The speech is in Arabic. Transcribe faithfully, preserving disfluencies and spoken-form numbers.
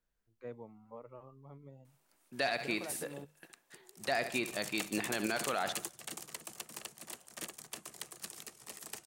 جايبه من بره. المهم يعني ده اكيد ده اكيد اكيد نحن بناكل عشان